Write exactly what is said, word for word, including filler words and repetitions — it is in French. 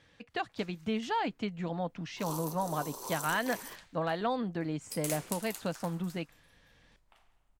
Secteur qui avait déjà été durement touché en novembre avec Ciarán dans la lande de l'Essai. La forêt de soixante-douze hectares